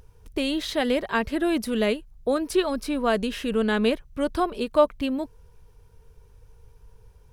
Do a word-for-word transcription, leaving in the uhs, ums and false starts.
তেইশ সালের আঠারোই জুলাই ‘ওঞ্চি ওঁচি ওয়াদি’ শিরোনামের প্রথম এককটি মুক্তি পায়।